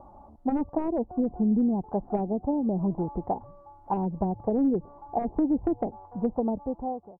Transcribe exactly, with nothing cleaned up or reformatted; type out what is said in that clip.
नमस्कार, एसपीएस हिंदी में आपका स्वागत है। मैं हूं ज्योतिका। आज बात करेंगे ऐसे विषय पर जो समर्पित है